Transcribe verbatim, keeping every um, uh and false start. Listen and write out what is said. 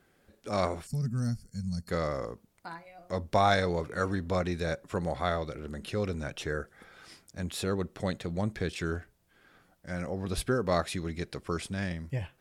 uh, photograph and like a bio. a bio of everybody that from Ohio that had been killed in that chair. And Sarah would point to one picture, and over the spirit box, you would get the first name. Yeah.